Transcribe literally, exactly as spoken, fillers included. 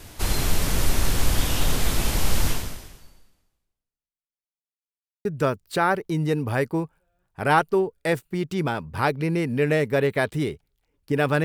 सिद्ध चार इन्जिन भएको रातो एफपिटीमा भाग लिने निर्णय गरेका थिए किनभने